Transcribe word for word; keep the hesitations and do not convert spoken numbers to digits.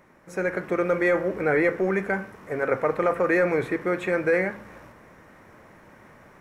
Se le capturó en una vía, en una vía pública en el reparto de la Florida, municipio de Chinandega,